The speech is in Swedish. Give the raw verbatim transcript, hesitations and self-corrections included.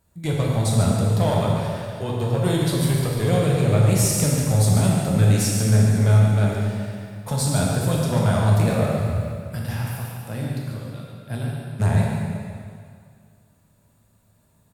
på att konsumenten betalar. Och då har du liksom flyttat över hela risken till konsumenten. Men, risken, men, men, men konsumenten får inte vara med och hantera det. Men det här fattar ju inte kunden, eller? Nej.